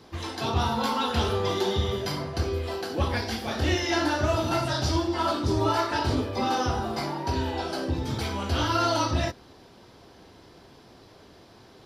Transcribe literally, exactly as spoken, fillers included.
kama mwana dhambi, wakajifanyia na roho za chuma, mtu akatupa.